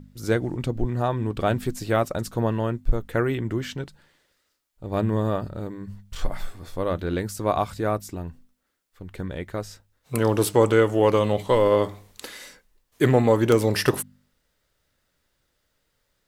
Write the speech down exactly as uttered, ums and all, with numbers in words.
sehr gut unterbunden haben. Nur dreiundvierzig Yards, eins Komma neun per Carry im Durchschnitt. Da war nur, ähm, was war da? Der längste war acht Yards lang von Cam Akers. Ja, und das war der, wo er da noch äh, immer mal wieder so ein Stück